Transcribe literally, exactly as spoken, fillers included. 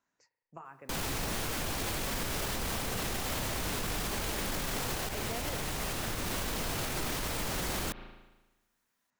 wahrgenommen.